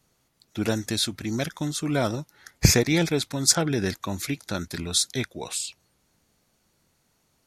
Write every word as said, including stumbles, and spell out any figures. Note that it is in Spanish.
Durante su primer consulado, sería el responsable del conflicto ante los ecuos.